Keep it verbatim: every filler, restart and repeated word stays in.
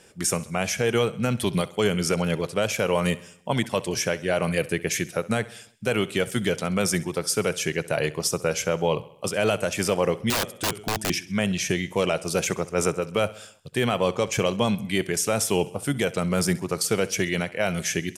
Viszont más helyről nem tudnak olyan üzemanyagot vásárolni, amit hatósági áron értékesíthetnek, derül ki a Független Benzinkutak Szövetsége tájékoztatásából. Az ellátási zavarok miatt több kút is mennyiségi korlátozásokat vezetett be. A témával kapcsolatban Gépész László, a Független Benzinkutak Szövetségének elnökségi